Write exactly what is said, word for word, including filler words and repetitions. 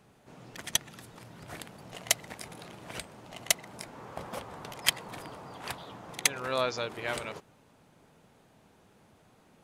Didn't realize I'd be having a